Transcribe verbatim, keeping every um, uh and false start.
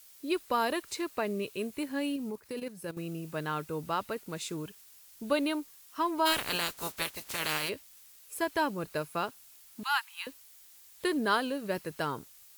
یہِ پارک چھےٚ پننہِ انتہٲئی مختلف زمینی بناوٹو باپتھ مشہوٗر بۄنِم ہموار علاقو پٮ۪ٹھٕ چڑایہِ، سطح مرتفع، وادیہِ تہٕ نالہٕ ویٚتہٕ تام۔